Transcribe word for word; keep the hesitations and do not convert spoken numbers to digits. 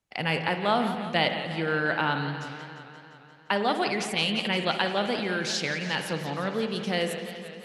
And I I love that you're, um I love what you're saying, and I lo I love that you're sharing that so vulnerably because